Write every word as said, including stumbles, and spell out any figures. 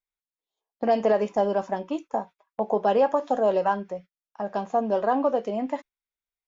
Durante la dictadura franquista ocuparía puestos relevantes, alcanzando el rango de teniente general.